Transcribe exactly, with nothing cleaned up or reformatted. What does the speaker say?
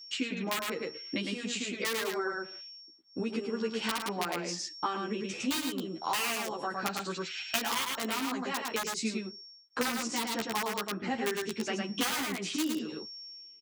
huge market, in a huge, huge area where we could really capitalize on retaining all of our customers. And, all, and not only that is to go and snatch up all of our competitors, because I guarantee you